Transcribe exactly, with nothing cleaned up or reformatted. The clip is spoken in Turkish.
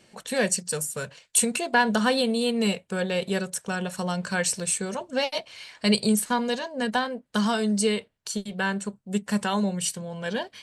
korkutuyor açıkçası. Çünkü ben daha yeni yeni böyle yaratıklarla falan karşılaşıyorum ve hani insanların neden daha önceki ben çok dikkate almamıştım onları.